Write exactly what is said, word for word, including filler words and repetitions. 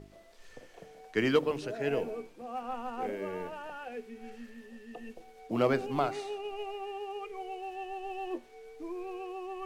Querido consejero, eh, una vez más,